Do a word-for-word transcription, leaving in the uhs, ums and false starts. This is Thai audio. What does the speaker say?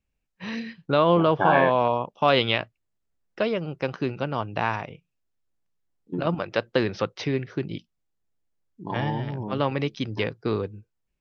แล้วแล้วพใช่อพออย่างเงี้ยก็ยังกลางคืนก็นอนได้อืมแล้วเหมือนจะตื่นสดชื่นขึ้นอีกอ๋อ่าเพอราะเราไม่ได้กินเยอะเกิน